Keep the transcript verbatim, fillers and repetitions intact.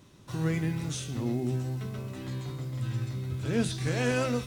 rain and snow. There's California